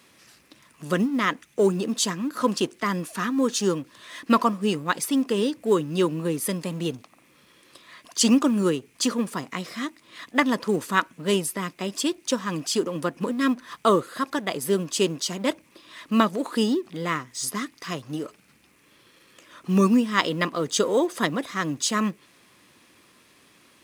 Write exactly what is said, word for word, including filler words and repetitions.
Vấn nạn ô nhiễm trắng không chỉ tàn phá môi trường mà còn hủy hoại sinh kế của nhiều người dân ven biển. Chính con người, chứ không phải ai khác, đang là thủ phạm gây ra cái chết cho hàng triệu động vật mỗi năm ở khắp các đại dương trên trái đất, mà vũ khí là rác thải nhựa. Mối nguy hại nằm ở chỗ phải mất hàng trăm,